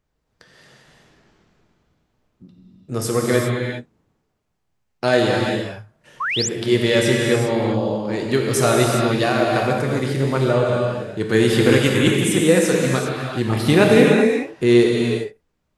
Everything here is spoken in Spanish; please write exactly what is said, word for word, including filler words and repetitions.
No sé por qué me... Ah, ya, ya. Que te, que te iba a decir como... eh, yo, o sea, dije como ya, te apuesto que elegí más la otra. Y después dije, pero qué triste sería eso. Ima- imagínate... eh,